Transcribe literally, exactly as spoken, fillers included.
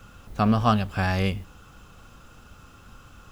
ซ้อมละครกับใคร